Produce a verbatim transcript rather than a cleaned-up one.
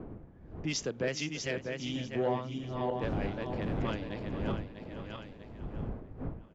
This is the best E one that I can find.